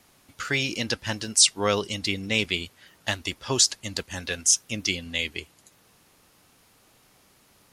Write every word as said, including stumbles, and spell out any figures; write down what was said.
Pre-independence Royal Indian Navy and the post-independence Indian Navy.